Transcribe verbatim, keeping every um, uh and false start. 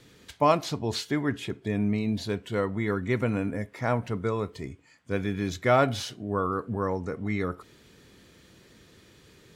Responsible stewardship then means that uh, we are given an accountability, that it is God's wor- world that we are